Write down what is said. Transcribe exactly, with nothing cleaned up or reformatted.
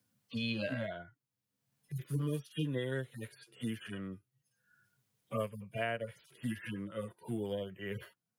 Yeah. yeah. It's the most generic execution of a bad execution of a cool idea.